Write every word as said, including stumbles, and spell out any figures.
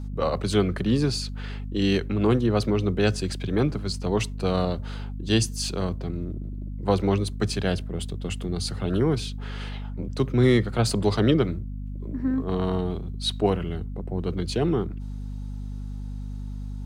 определенный кризис, и многие, возможно, боятся экспериментов из-за того, что есть э, там возможность потерять просто то, что у нас сохранилось. Тут мы как раз с Абдулхамидом mm-hmm. э, спорили по поводу одной темы.